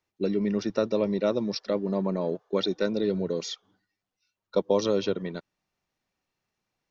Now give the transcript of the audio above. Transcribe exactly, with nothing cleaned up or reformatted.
La lluminositat de la mirada mostrava un home nou, quasi tendre i amorós, que posa a germinar.